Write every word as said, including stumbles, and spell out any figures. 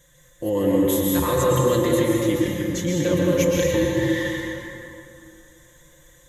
Und da sollte man definitiv im Team darüber sprechen,